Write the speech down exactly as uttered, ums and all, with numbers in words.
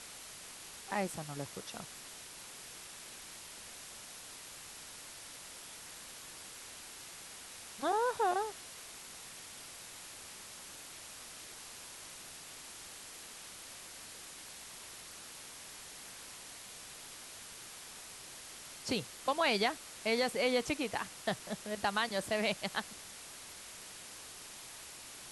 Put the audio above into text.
A esa no la he escuchado. Ajá. Sí, como ella. Ella, ella es chiquita. De tamaño se ve.